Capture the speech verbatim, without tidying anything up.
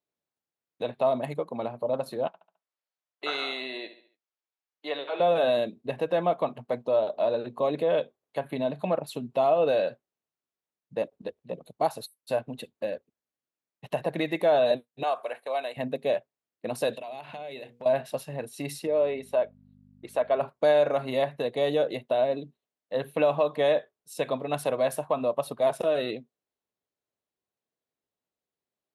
del Estado de México, como las afueras de la ciudad. Y, y él habla de, de este tema con respecto a- al alcohol, que, que al final es como el resultado de, de, de, de lo que pasa. O sea, es mucho, eh, está esta crítica de, no, pero es que bueno, hay gente que, que no sé, trabaja y después hace ejercicio y, sa- y saca a los perros y este y aquello, y está el, el flojo que se compra unas cervezas cuando va para su casa y